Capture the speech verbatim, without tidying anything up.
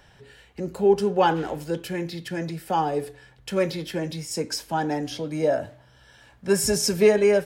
in quarter one of the twenty twenty-five twenty twenty-six financial year. This is severely